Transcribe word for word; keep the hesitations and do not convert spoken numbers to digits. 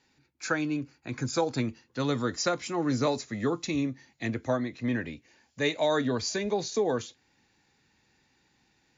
training, and consulting deliver exceptional results for your team and department community. They are your single source